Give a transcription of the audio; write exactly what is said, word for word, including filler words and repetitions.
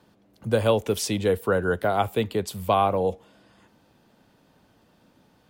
the health of C J Frederick. I think it's vital